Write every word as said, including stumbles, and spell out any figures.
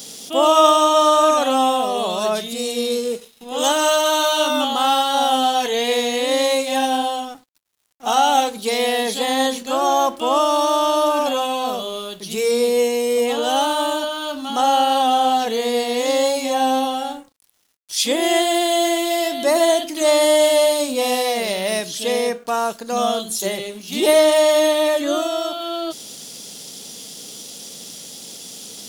породила Мария, а где же ж го породила Мария? Przy Betlejem, przy pachnącym zielu.